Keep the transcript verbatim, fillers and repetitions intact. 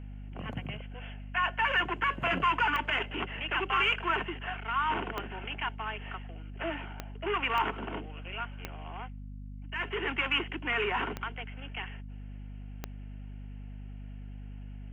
Hätäkeskus. Tää, täällä joku tappaa toukaa nopeasti. Mikä joku tuli ikkunasti. Rauhoitu. Mikä paikkakunta? Uh, Ulvila. Ulvila, joo. Tähtisen tie viisikymmentäneljä. Anteeksi, mikä?